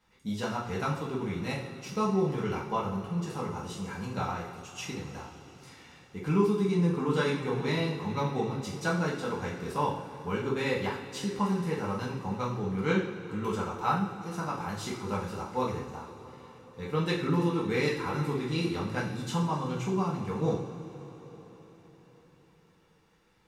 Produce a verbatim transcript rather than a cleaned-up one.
이자나 배당 소득으로 인해 추가 보험료를 납부하라는 통지서를 받으신 게 아닌가 이렇게 추측이 됩니다. 근로소득이 있는 근로자인 경우에 건강보험은 직장가입자로 가입돼서 월급의 약 칠 퍼센트에 달하는 건강보험료를 근로자가 반, 회사가 반씩 부담해서 납부하게 됩니다. 그런데 근로소득 외에 다른 소득이 연간 이천만 원을 초과하는 경우